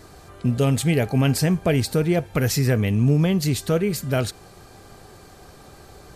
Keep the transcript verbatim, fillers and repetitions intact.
Doncs mira, comencem per història precisament, moments històrics dels